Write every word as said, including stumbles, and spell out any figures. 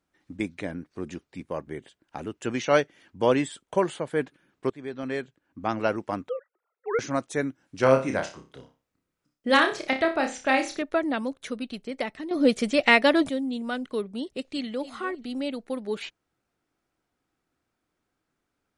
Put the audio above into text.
বিজ্ঞান প্রযুক্তি পর্বের আলোচ্য বিষয় বরিস কোলসফের প্রতিবেদনের বাংলা রূপান্তর শোনাচ্ছেন Jayati Dasgupta. Lunch at a স্কাইস্ক্রেপার নামক ছবিটিতে দেখানো হয়েছে যে এগারো জন নির্মাণ কর্মী একটি লোহার বিমের উপর বসে